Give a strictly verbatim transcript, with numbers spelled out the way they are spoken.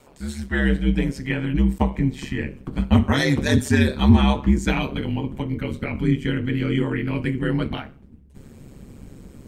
Conspiracy, do things together, do fucking shit. Alright, that's it. I'm out. Peace out. Like a motherfucking Cub Scout. Please share the video. You already know. Thank you very much. Bye.